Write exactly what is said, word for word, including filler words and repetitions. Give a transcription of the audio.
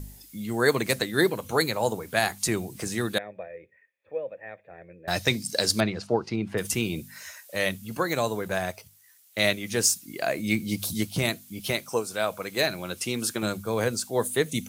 you were able to get that. You were able to bring it all the way back, too, because you were down by twelve at halftime, and I think as many as fourteen, fifteen. And you bring it all the way back, and you just uh, you, you you can't you can't close it out. But again, when a team is going to go ahead and score fifty